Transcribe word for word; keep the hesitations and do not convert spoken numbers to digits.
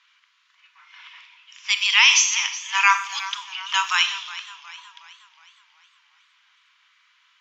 Собирайся на работу давай.